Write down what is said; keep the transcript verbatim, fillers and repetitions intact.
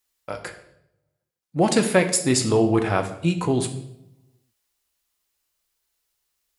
What effects this law would have equals